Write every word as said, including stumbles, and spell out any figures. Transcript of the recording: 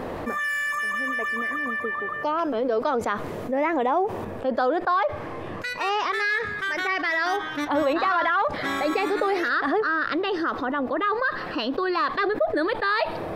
Bạch mã hoàng tử của con. Rồi tưởng con sao? Nó đang ở đâu? Từ từ nó tới. Ê Anna, bạn trai bà đâu? Ừ, bạn trai bà đâu? Bạn trai của tôi hả? Ừ. À, anh đang họp hội đồng cổ đông á. Hẹn tôi là ba mươi phút nữa mới tới.